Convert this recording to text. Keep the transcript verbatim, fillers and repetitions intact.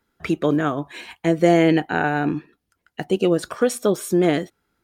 people know. And then um, I think it was Crystal Smith